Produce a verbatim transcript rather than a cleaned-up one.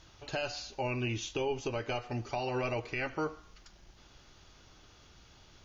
tests on these stoves that I got from Colorado Camper.